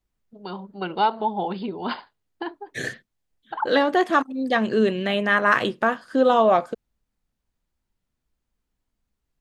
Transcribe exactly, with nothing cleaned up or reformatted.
เหมือนเหมือนว่าโมโหหิวอะ แล้วได้ทำอย่างอื่นในนาระอีกปะคือเราอ่ะคือ